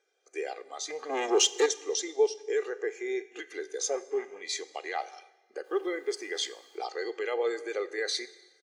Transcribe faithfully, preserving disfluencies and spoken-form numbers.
de armas, incluidos explosivos, R P G, rifles de asalto y munición variada. De acuerdo a la investigación, la red operaba desde la aldea Sid